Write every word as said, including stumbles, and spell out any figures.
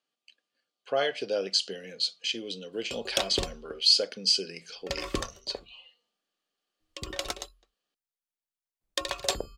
Prior to that experience, she was an original cast member of Second City Cleveland.